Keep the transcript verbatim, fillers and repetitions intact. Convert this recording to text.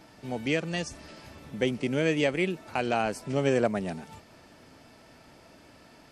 Como viernes veintinueve de abril a las nueve de la mañana.